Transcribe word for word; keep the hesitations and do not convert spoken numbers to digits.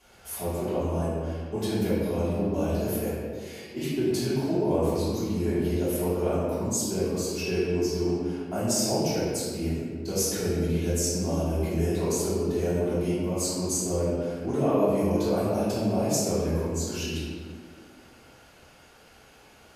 Frankfurt am Main und im Webradio Byte F M. Ich bin Till Kober und versuche hier in jeder Folge ein Kunstwerk aus dem Städtemuseum einen Soundtrack zu geben. Das können wie die letzten Male Gemälde aus der Moderne oder Gegenwartskunst sein oder aber wie heute ein alter Meister der Kunstgeschichte.